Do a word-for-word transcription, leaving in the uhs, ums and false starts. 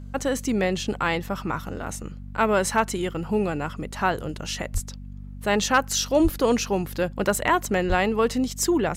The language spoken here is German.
hatte es die Menschen einfach machen lassen. Aber es hatte ihren Hunger nach Metall unterschätzt. Sein Schatz schrumpfte und schrumpfte und das Erzmännlein wollte nicht zulassen,